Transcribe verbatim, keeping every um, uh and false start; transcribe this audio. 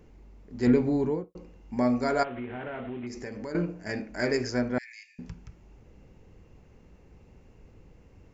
Jalabu Road, Mangala Vihara Buddhist Temple, and Alexandra Lane.